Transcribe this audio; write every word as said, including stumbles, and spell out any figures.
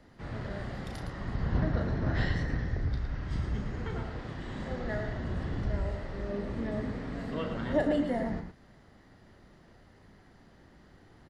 Put me down.